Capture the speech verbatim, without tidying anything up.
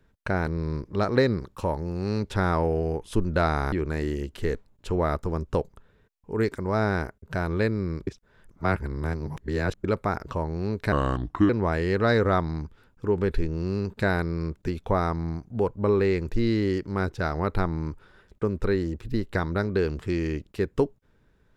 การละเล่นของชาวซุนดาอยู่ในเขตชวาตะวันตกเรียกกันว่าการเล่นมากนางเบียศิลปะของการเคลื่อนไหวไร่รำรวมไปถึงการตีความบทบรรเลงที่มาจากวัฒนธรรมดนตรีพิธีกรรมดั้งเดิมคือเกตุก